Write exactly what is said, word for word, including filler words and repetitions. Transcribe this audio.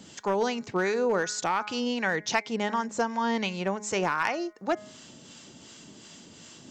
scrolling through or stalking or checking in on someone and you don't say hi? What?